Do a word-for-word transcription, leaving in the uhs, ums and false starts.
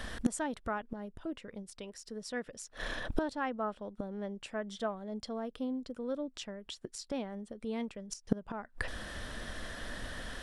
The sight brought my poacher instincts to the surface, but I bottled them and trudged on until I came to the little church that stands at the entrance to the park.